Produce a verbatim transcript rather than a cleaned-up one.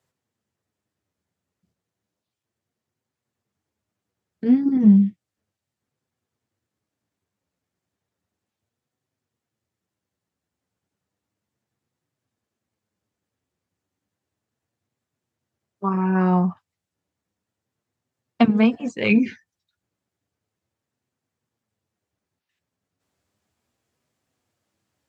Ừm. Wow. Amazing.